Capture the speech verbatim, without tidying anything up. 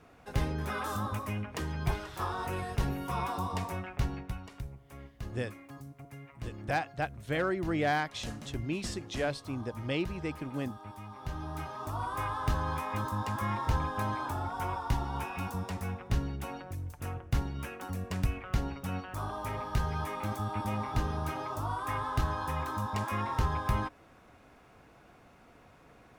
That, that that that very reaction to me suggesting that maybe they could win.